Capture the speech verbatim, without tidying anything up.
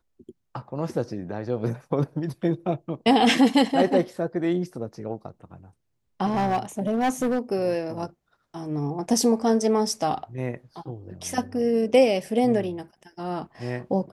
あ、この人たち大丈夫だそうだみたいな、あの大体気さくでいい人たちが多かったかな。うああ、ん。それはすごくそうそわ、あの、私も感じました。う。ね、あ、そうだよ気さね。くでフレンドリーなうん。方がね。多く